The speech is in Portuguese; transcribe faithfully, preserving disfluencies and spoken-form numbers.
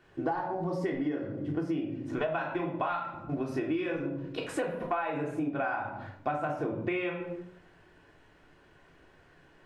dar com você mesmo. Tipo assim, você vai bater um papo com você mesmo. O que, que você faz assim pra passar seu tempo?